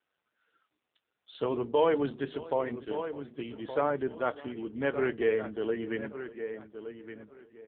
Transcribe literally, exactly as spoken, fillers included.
So the boy was disappointed. He decided that he would never again believe in